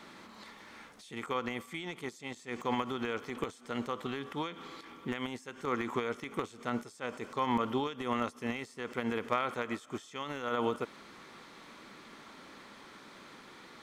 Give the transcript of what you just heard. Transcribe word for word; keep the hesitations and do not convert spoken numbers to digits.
Si ricorda infine che ai sensi del comma due dell'articolo settantotto del T U E gli amministratori di cui l'articolo settantasette comma due devono astenersi dal prendere parte alla discussione e alla votazione